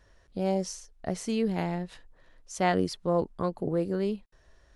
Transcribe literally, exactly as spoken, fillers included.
"Yes, I see you have," sadly spoke Uncle Wiggily.